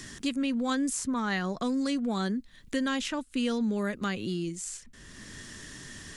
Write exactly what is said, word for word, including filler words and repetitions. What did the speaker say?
Give me one smile, only one, then I shall feel more at my ease.